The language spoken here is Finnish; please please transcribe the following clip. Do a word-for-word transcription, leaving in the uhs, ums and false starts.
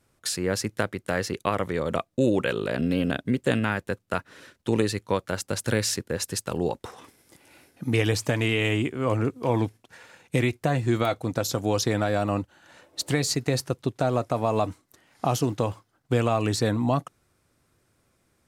ja sitä pitäisi arvioida uudelleen, niin miten näet, että tulisiko tästä stressitestistä luopua? Mielestäni ei ole ollut erittäin hyvä, kun tässä vuosien ajan on stressitestattu tällä tavalla asuntovelallisen